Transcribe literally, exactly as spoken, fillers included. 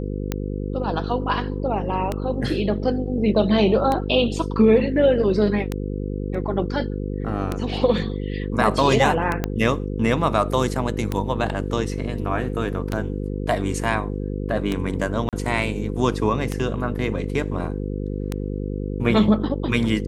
Tôi bảo là không bạn, tôi bảo là không chị, độc thân gì tầm này nữa, em sắp cưới đến nơi rồi, giờ này còn độc thân. Ờ, Xong rồi bà vào chị tôi ấy nhá. bảo là Nếu nếu mà vào tôi trong cái tình huống của bạn là tôi sẽ nói là tôi là độc thân. Tại vì sao? Tại vì mình đàn ông con trai vua chúa ngày xưa năm thê bảy thiếp mà. Mình mình thì